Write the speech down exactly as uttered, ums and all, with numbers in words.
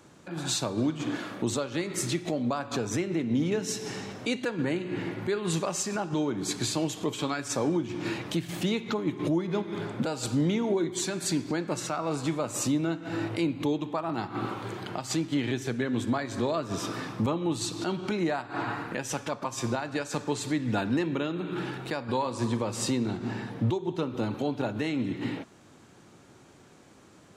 de saúde, os agentes de combate às endemias e também pelos vacinadores, que são os profissionais de saúde que ficam e cuidam das mil oitocentas e cinquenta salas de vacina em todo o Paraná. Assim que recebermos mais doses, vamos ampliar essa capacidade e essa possibilidade. Lembrando que a dose de vacina do Butantan contra a dengue